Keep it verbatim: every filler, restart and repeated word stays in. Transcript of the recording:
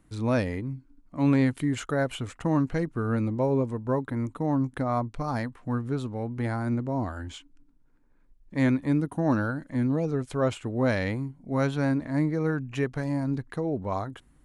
is laid, only a few scraps of torn paper and the bowl of a broken corn-cob pipe were visible behind the bars. And in the corner, and rather thrust away, was an angular japanned coal box